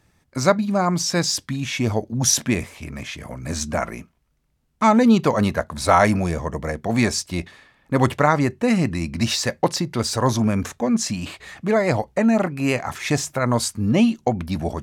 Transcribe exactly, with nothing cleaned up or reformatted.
Zabývám se spíš jeho úspěchy než jeho nezdary. A není to ani tak v zájmu jeho dobré pověsti, neboť právě tehdy, když se ocitl s rozumem v koncích, byla jeho energie a všestrannost nejobdivuhodnější.